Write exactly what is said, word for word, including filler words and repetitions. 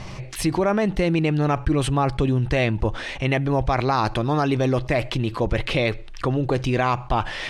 Sicuramente Eminem non ha più lo smalto di un tempo e ne abbiamo parlato, non a livello tecnico perché comunque ti rappa